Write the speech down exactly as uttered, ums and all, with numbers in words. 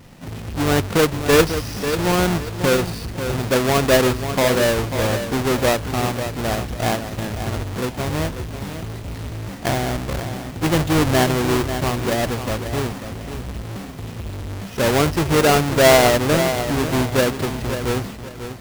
You want to click this one, because the one that is called as uh, google dot com slash AdSense. Click on it, and uh, you can do it manually from the address bar too. So once you hit on the link, you will be directed to this